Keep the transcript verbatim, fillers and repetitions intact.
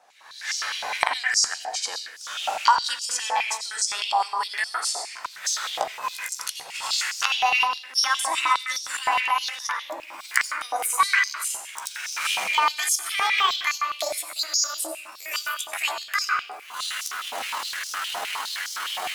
I'll keep this an expose on Windows. And then we also have the primary button on both sides. Now this primary button basically means left click button.